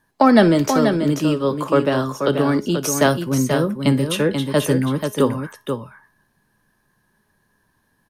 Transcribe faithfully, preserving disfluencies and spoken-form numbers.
Ornamental, Ornamental medieval, medieval corbels, corbels adorn each adorn south each window, window, and the church, and the has, church a north, has a north door. door.